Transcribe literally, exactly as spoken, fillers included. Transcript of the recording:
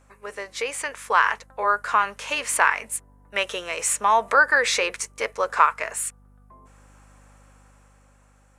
with adjacent flat or concave sides, making a small burger-shaped Diplococcus.